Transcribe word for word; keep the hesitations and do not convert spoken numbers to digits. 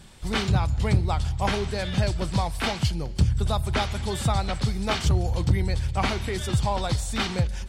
Green knock, brain lock, my whole damn head was malfunctional. Cause I forgot to co-sign a prenuptial agreement. Now her case is hard like cement.